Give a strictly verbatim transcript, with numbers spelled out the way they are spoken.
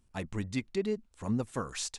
I predicted it from the first.